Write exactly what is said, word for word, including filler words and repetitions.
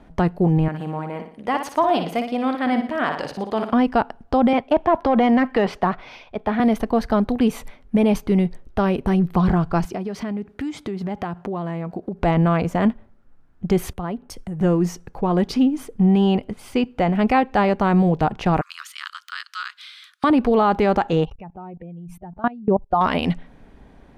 tai kunnianhimoinen. That's fine, sekin on hänen päätös, mutta on aika toden, epätodennäköistä, että hänestä koskaan tulisi menestynyt tai, tai varakas. Ja jos hän nyt pystyisi vetämään puoleen jonkun upean naisen, despite those qualities, niin sitten hän käyttää jotain muuta charmia siellä tai jotain manipulaatiota ehkä tai penistä tai jotain.